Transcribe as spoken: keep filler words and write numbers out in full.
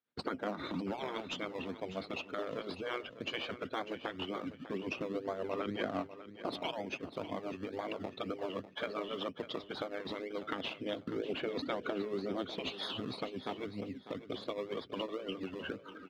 taka wolna łączna, można tą maseczkę zdjąć. Oczywiście pytamy także, którzy uczniowie mają alergię, a, a sporą uśmiercową alergię ma, no bo wtedy może się zdarzyć, że podczas pisania egzaminu kasz nie musi został każdy wyznawać służb sanitarnych, no tak podstawowe rozporządzenie, żeby go się